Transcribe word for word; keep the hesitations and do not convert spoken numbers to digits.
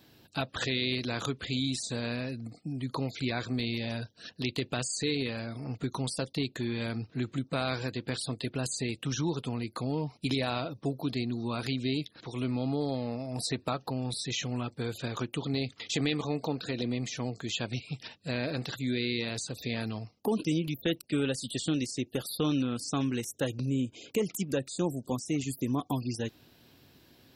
Après la reprise euh, du conflit armé euh, l'été passé, euh, on peut constater que euh, la plupart des personnes déplacées toujours dans les camps. Il y a beaucoup de nouveaux arrivés. Pour le moment, on ne sait pas quand ces gens-là peuvent retourner. J'ai même rencontré les mêmes gens que j'avais euh, interviewés euh, ça fait un an. Compte tenu du fait que la situation de ces personnes semble stagner, quel type d'action vous pensez justement envisager ?